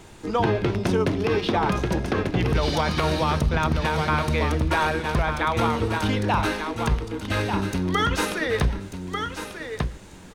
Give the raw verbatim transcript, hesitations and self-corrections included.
No interpolation. If no one no one clap clap again, I'll crack a one killer. Mercy.